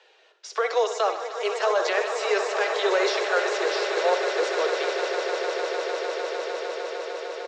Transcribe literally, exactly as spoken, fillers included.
Sprinkle some intelligentsia speculation courtesy of She-Hulk in this book.